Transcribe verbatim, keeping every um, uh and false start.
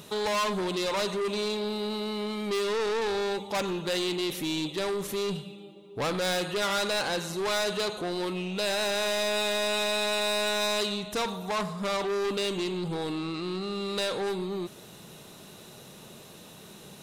الله لرجل من قلبين في جوفه وما جعل أزواجكم اللائي تظهرون منهن أم